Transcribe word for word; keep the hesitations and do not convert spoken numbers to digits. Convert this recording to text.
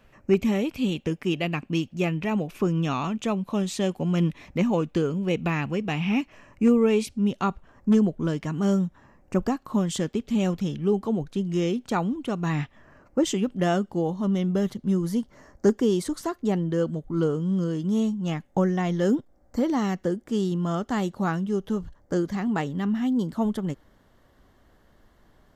Vì thế thì Tự Kỳ đã đặc biệt dành ra một phần nhỏ trong concert của mình để hồi tưởng về bà với bài hát You Raise Me Up như một lời cảm ơn. Trong các concert tiếp theo thì luôn có một chiếc ghế trống cho bà. Với sự giúp đỡ của Hummingbird Music, Tự Kỳ xuất sắc giành được một lượng người nghe nhạc online lớn. Thế là Tự Kỳ mở tài khoản YouTube từ tháng bảy năm hai nghìn không trăm lẻ